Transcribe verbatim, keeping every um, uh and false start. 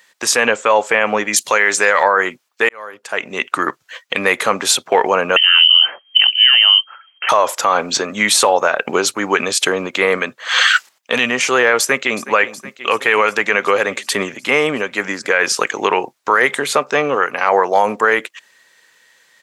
this N F L family, these players, they are a they are a tight-knit group, and they come to support one another. Tough times, and you saw that as we witnessed during the game. And and initially I was thinking, like, okay, well, are they going to go ahead and continue the game, you know, give these guys like a little break or something, or an hour long break?